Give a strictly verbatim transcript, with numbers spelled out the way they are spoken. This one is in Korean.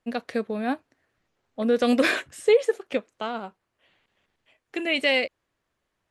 생각해 보면 어느 정도 쓰일 수밖에 없다. 근데 이제